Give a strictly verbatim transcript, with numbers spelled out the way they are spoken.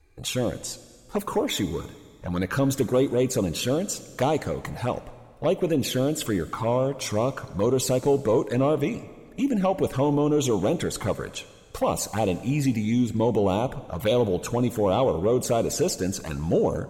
Insurance. Of course you would. And when it comes to great rates on insurance, Geico can help. Like with insurance for your car, truck, motorcycle, boat, and R V. Even help with homeowners or renters coverage. Plus, add an easy-to-use mobile app, available twenty-four hour roadside assistance, and more,